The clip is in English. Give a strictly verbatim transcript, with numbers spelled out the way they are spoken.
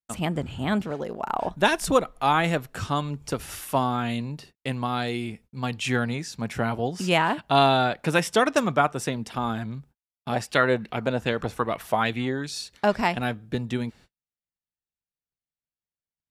hand in hand really well. That's what I have come to find in my my journeys, my travels. Yeah. Uh, because I started them about the same time. I started. I've been a therapist for about five years. Okay. And I've been doing